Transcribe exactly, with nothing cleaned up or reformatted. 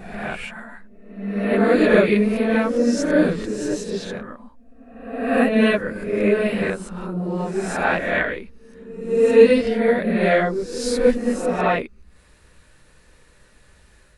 Hampshire. And Martha came out from the stove to assist the general. I never could lay my hands upon the long sky fairy, fitted here and there with the swiftness of light.